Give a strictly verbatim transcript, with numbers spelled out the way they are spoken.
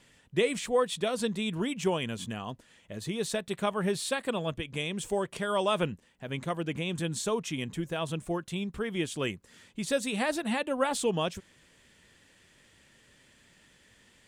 Dave Schwartz does indeed rejoin us now, as he is set to cover his second Olympic Games for KARE eleven, having covered the Games in Sochi in two thousand fourteen previously. He says he hasn't had to wrestle much.